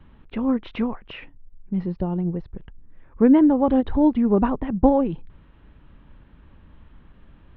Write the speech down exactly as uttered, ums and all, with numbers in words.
"George, George," Missus Darling whispered, "remember what I told you about that boy."